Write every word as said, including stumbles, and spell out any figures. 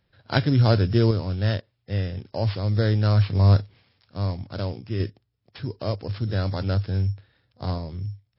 I can be hard to deal with on that. And also, I'm very nonchalant. Um, I don't get too up or too down by nothing. Um,